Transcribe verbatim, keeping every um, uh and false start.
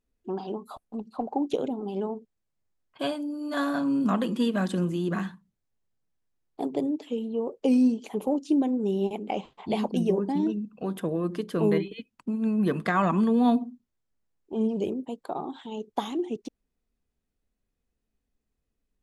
đằng này luôn, không không cuốn chữ đằng này luôn. Thế uh, nó định thi vào trường gì bà? Nó tính thi vô Y thành phố Hồ Chí Minh nè, đại đại học Y Dược á. Ôi trời ơi, cái trường ừ. đấy điểm cao lắm đúng không? Ừ, điểm phải cỡ hai tám hay chín.